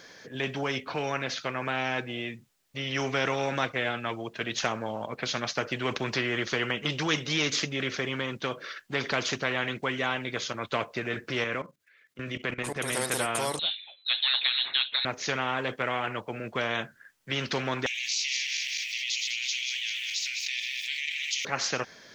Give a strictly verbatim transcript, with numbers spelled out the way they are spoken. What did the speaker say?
le due icone, secondo me, di, di Juve-Roma, che hanno avuto, diciamo, che sono stati i due punti di riferimento, i due dieci di riferimento del calcio italiano in quegli anni, che sono Totti e Del Piero, indipendentemente da nazionale, però hanno comunque vinto un mondiale. Cassero